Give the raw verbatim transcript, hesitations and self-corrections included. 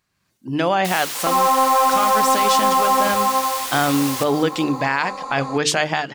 know I had some conversations with them, um, but looking back, I wish I had